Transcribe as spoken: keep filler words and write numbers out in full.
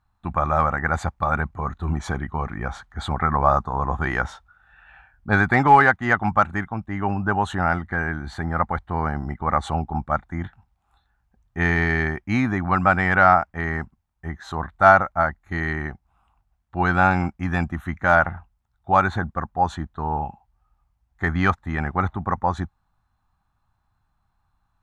tu palabra. Gracias, Padre, por tus misericordias, que son renovadas todos los días. Me detengo hoy aquí a compartir contigo un devocional que el Señor ha puesto en mi corazón compartir. Eh, y de igual manera eh, exhortar a que puedan identificar cuál es el propósito que Dios tiene, cuál es tu propósito